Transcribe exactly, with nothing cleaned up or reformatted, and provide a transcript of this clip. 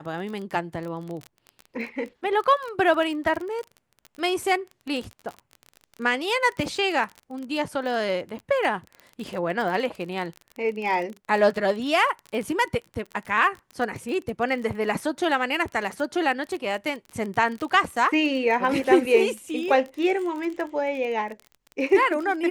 porque a mí me encanta el bambú. Me lo compro por internet, me dicen, listo, mañana te llega un día solo de, de espera. Dije, bueno, dale, genial. Genial. Al otro día, encima te, te, acá son así, te ponen desde las ocho de la mañana hasta las ocho de la noche, quédate sentada en tu casa. Sí, a mí también. Sí, sí. En cualquier momento puede llegar. Claro, uno ni,